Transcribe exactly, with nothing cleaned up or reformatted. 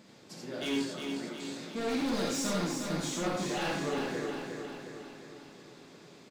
Yeah, even like some constructed ad